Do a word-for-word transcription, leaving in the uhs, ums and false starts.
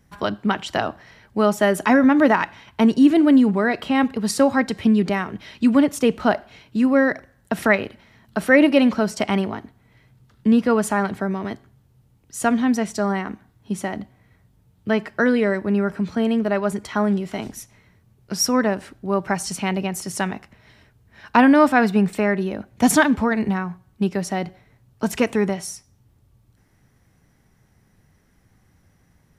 much though. Will says, I remember that. And even when you were at camp, it was so hard to pin you down. You wouldn't stay put. You were afraid. Afraid of getting close to anyone. Nico was silent for a moment. Sometimes I still am, he said. Like earlier when you were complaining that I wasn't telling you things. Sort of, Will pressed his hand against his stomach. I don't know if I was being fair to you. That's not important now, Nico said. Let's get through this.